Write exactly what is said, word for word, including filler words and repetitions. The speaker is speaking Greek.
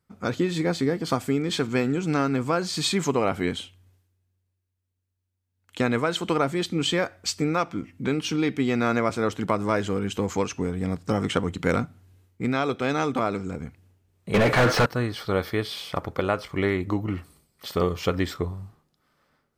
αρχίζει σιγά σιγά και σε αφήνει σε venues να ανεβάζεις εσύ φωτογραφίες. Και ανεβάζεις φωτογραφίες στην ουσία στην Apple. Δεν σου λέει πήγαινε να ανέβασε ένα στο TripAdvisor ή στο Foursquare για να το τραβήξει από εκεί πέρα. Είναι άλλο το ένα, άλλο το άλλο δηλαδή. Είναι κάτι σαν τις φωτογραφίες από πελάτες που λέει Google στο, στο αντίστοιχο